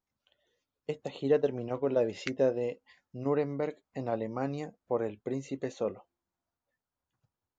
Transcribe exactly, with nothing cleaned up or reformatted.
Esta gira terminó con la visita de Núremberg en Alemania por el príncipe solo.